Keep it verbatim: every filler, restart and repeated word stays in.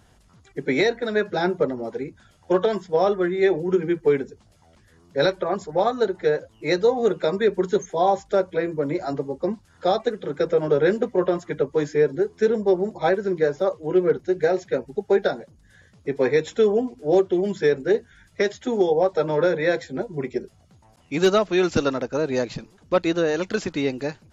இப்ப ஏற்கனவே பிளான் பண்ண மாதிரி புரோட்டான்ஸ் வால் வழியே ஊடுருவி போயிடுது. எலக்ட்ரான்ஸ் வால்ல இருக்க ஏதோ ஒரு கம்பியை பிடிச்சி ஃபாஸ்டா கிளைம் பண்ணி அந்த பக்கம் காத்துக்கிட்டு இருக்க தன்னோட ரெண்டு புரோட்டான்ஸ் கிட்ட போய் சேர்ந்து திரும்பவும் ஹைட்ரஜன் கேஸா உருவெடுத்து கேஸ் கேம்புக்கு போயிட்டாங்க. இப்போ ஹெச் டூவும் ஓ டூவும் சேர்ந்து ஹெச் டூ ஓவா தன்னோட ரியாக்ஷனை முடிக்குது. இதுதான் ஃபியூல் செல்ல நடக்கிற ரியாக்ஷன். பட் இது எலக்ட்ரிசிட்டி எங்க?